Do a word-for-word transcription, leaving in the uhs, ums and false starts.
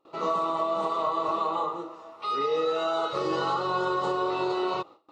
Việt Nam.